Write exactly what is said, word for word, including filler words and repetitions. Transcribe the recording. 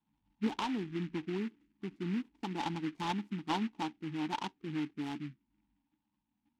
Wir alle sind beruhigt, dass wir nicht von der amerikanischen Raumfahrtbehörde abgehört werden.